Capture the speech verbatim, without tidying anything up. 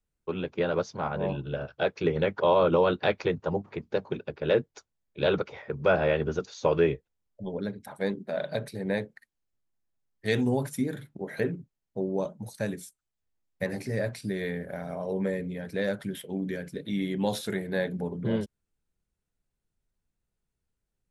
بقول لك ايه، انا بسمع عن اه. الاكل هناك، اه اللي هو الاكل انت ممكن تاكل اكلات اللي قلبك يحبها، يعني بالذات في السعوديه. بقول لك انت عارفين انت اكل هناك غير ان هو كتير وحلو، هو مختلف. يعني هتلاقي اكل آه، عماني، هتلاقي اكل سعودي، هتلاقي مصري هناك برضو. امم